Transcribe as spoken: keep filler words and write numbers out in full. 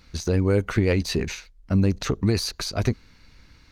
They were creative and they took risks. I think